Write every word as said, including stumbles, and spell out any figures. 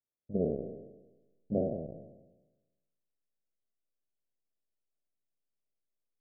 네, 네.